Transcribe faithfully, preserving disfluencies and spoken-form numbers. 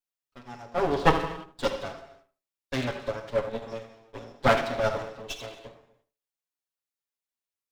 बनाना था वो सब चलता है, सही लगता है ट्रैवलिंग में, गाड़ी चला रहे थे उस टाइम पे।